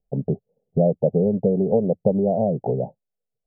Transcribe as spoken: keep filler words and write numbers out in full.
ja että se enteili onnettomia aikoja.